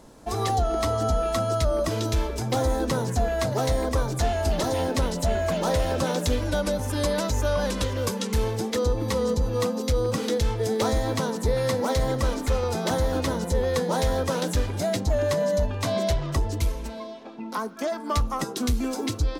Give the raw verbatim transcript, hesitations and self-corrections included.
I gave my heart to you,